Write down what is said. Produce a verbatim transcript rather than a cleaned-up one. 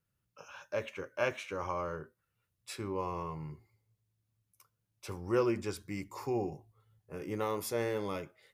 extra, extra hard to um to really just be cool. Uh, you know what I'm saying? Like